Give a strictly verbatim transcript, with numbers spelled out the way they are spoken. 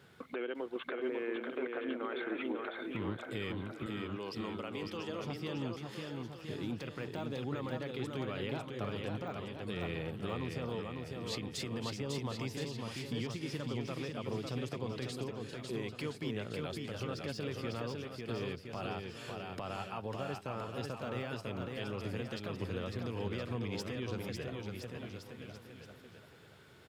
deberemos buscarle el camino a esa disputa. Eh, eh, los nombramientos ya nos hacían eh, interpretar de alguna manera que esto iba a llegar tarde o temprano. Eh, lo ha anunciado sin, sin demasiados matices. Y yo sí quisiera preguntarle, aprovechando este contexto, eh, ¿qué opina de las personas que ha seleccionado eh, para, para abordar esta, esta tarea en, en los diferentes campos, delegación del Gobierno, ministerios, etcétera?